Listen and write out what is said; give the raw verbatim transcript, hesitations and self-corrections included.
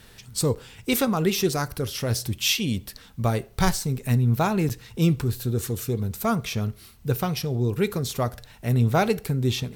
So if a malicious actor tries to cheat by passing an invalid input to the fulfillment function, the function will reconstruct an invalid condition